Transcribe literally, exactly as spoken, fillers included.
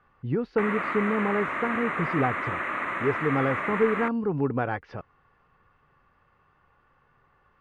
यो संगीत सुन्न मलाई साह्रै खुसी लाग्छ। यसले मलाई सधैँ राम्रो मुडमा राख्छ।